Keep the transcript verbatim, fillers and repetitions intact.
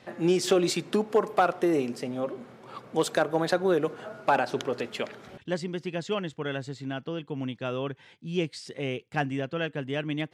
Ni solicitud por parte del señor Oscar Gómez Agudelo para su protección. Las investigaciones por el asesinato del comunicador y ex eh, candidato a la alcaldía de Armenia